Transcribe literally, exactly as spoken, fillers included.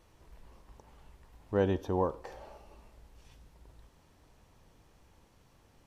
ready to work.